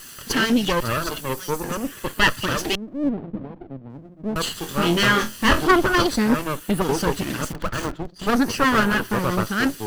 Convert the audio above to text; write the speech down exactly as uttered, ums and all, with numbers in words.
Time you go that place. Okay, now, that confirmation is also chance. Wasn't sure on that for a long time.